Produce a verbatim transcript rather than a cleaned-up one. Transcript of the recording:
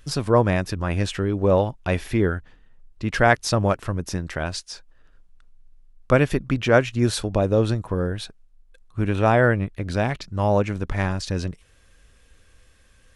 of romance in my history will, I fear, detract somewhat from its interests. But if it be judged useful by those inquirers who desire an exact knowledge of the past as an